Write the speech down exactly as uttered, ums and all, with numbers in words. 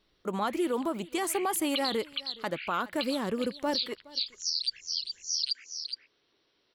ஒரு மாதிரி ரொம்ப வித்தியாசமா செய்யறாரு. அத பார்க்கவே அருவருப்பா இருக்கு.